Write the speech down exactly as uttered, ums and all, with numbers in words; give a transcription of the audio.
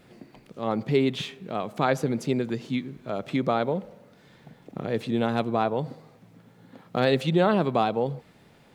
on page uh, five seventeen of the Pew, uh, Pew Bible, uh, if you do not have a Bible. Uh, if you do not have a Bible,